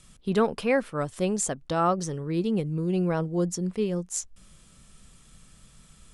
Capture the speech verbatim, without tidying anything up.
He don't care for a thing except dogs and reading and mooning round woods and fields.